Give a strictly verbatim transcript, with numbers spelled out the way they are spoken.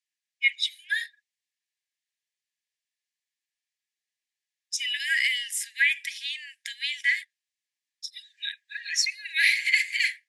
شوفنا اللي هو الصباع التخين الطويل ده. شوفنا شوفنا